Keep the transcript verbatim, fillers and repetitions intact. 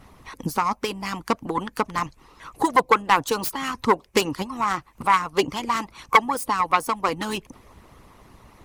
gió Tây Nam cấp bốn, cấp năm. Khu vực quần đảo Trường Sa thuộc tỉnh Khánh Hòa và Vịnh Thái Lan có mưa rào và dông vài nơi.